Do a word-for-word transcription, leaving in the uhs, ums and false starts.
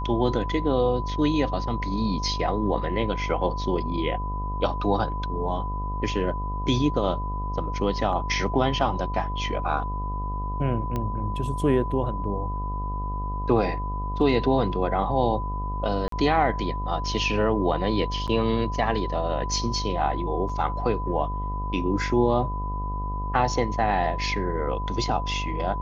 多的，这个作业好像比以前我们那个时候作业要多很多。就是第一个怎么说叫直观上的感觉吧。嗯嗯嗯，就是作业多很多。对，作业多很多。然后呃，第二点呢，其实我呢也听家里的亲戚啊有反馈过，比如说他现在是读小学。